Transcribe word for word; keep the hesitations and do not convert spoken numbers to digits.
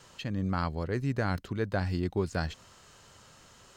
چنین مواردی در طول دهه گذشته